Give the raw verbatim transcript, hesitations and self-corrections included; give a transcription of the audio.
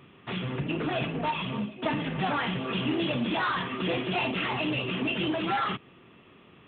You play it back, just one. You need a job, just that tighten it, Nicki Minaj.